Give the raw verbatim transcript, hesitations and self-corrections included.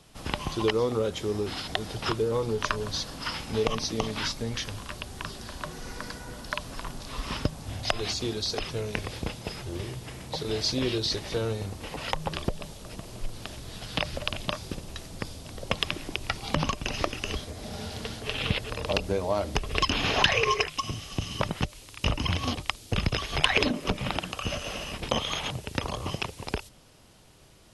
to their own ritual, to, to their own rituals, and they don't see any distinction. So they see it as sectarian. Mm-hmm. So they see it as sectarian. How'd they learn?